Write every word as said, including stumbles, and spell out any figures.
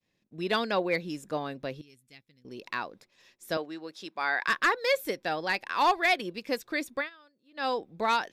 we don't know where he's going, but he is definitely out. So we will keep our, I, I miss it though, like already, because Chris Brown, you know, brought